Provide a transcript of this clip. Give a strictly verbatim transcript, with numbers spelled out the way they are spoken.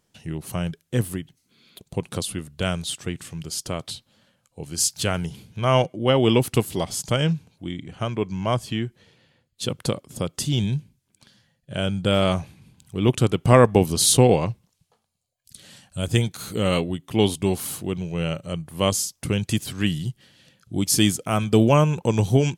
You'll find every podcast we've done straight from the start of this journey. Now, where we left off last time, we handled Matthew chapter thirteen, and uh, we looked at the parable of the sower. And I think uh, we closed off when we were at verse twenty-three, which says, "And the one on whom